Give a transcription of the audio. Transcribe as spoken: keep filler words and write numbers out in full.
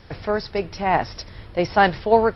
First big test. They signed four